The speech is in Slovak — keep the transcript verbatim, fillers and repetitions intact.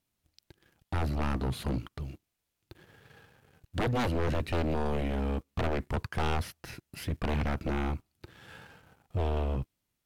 A zvládol som to. Dodnes môžete môj prvý podcast si prehrať na uh,